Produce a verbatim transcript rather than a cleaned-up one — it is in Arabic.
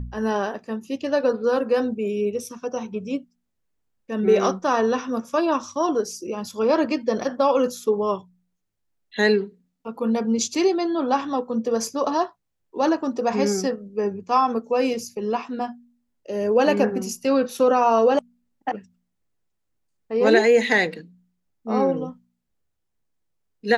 انا كان في كده جزار جنبي لسه فتح جديد، كان امم. بيقطع اللحمه رفيع خالص، يعني صغيره جدا قد عقله الصباع. حلو. فكنا بنشتري منه اللحمه وكنت بسلقها، ولا كنت بحس امم. ب- بطعم كويس في اللحمه، آه، ولا كانت امم. بتستوي بسرعه ولا. ولا تخيلي. اي حاجة. اه والله. امم. لا